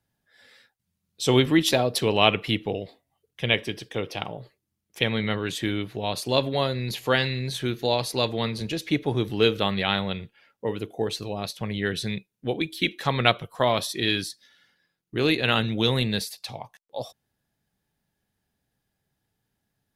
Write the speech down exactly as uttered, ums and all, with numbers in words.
So we've reached out to a lot of people connected to Kotal, family members who've lost loved ones, friends who've lost loved ones, and just people who've lived on the island over the course of the last twenty years. And what we keep coming up across is really an unwillingness to talk. Oh.